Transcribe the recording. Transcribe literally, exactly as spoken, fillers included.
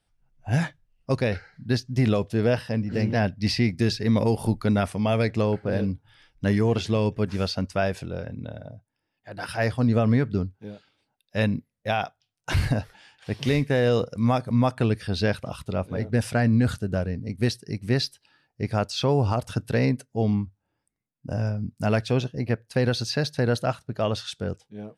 Hè? Oké, okay. Dus die loopt weer weg. En die denkt, nou, die zie ik dus in mijn ooghoeken naar Van Marwijk lopen. Ja. En naar Joris lopen. Die was aan het twijfelen. En uh, ja, daar ga je gewoon niet wat mee op doen. Ja. En ja, dat klinkt heel mak- makkelijk gezegd achteraf. Maar ja. ik ben vrij nuchter daarin. Ik wist, ik wist, ik had zo hard getraind om... Uh, nou, laat ik zo zeggen. Ik heb tweeduizend zes, tweeduizend acht heb ik alles gespeeld. Ja.